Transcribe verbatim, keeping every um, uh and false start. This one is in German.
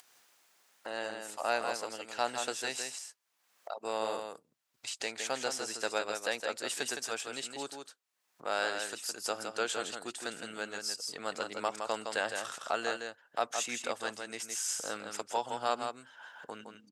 äh, vor allem aus amerikanischer Sicht. Aber ich denke schon, dass er sich dabei was denkt. Also ich finde es zum Beispiel nicht gut, weil ich würde es jetzt auch in Deutschland nicht gut finden, wenn jetzt jemand an die Macht kommt, der einfach alle abschiebt, auch wenn die nichts ähm, verbrochen haben. Und